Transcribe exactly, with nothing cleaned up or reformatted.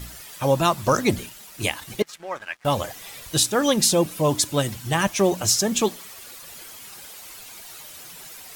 How about burgundy? Yeah, it's more than a color. The Sterling Soap folks blend natural, essential